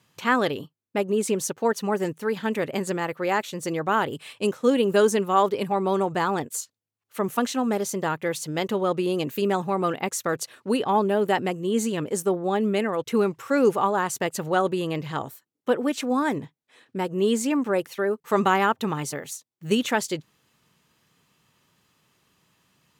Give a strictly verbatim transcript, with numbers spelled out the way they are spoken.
Tality. Magnesium supports more than three hundred enzymatic reactions in your body, including those involved in hormonal balance. From functional medicine doctors to mental well-being and female hormone experts, we all know that magnesium is the one mineral to improve all aspects of well-being and health. But which one? Magnesium Breakthrough from Bioptimizers, the trusted